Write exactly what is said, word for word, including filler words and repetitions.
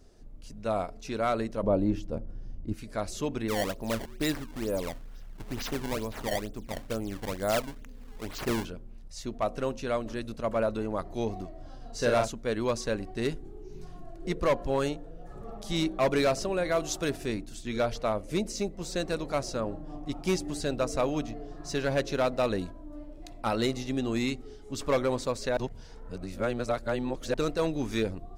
que dá, tirar a lei trabalhista e ficar sobre ela, com mais peso que ela, o terceiro negociado entre o patrão e o empregado, ou seja, se o patrão tirar um direito do trabalhador em um acordo, será certo. superior à C L T, e propõe que a obrigação legal dos prefeitos de gastar vinte e cinco por cento da educação e quinze por cento da saúde seja retirado da lei, além de diminuir os programas sociais. Tanto é um governo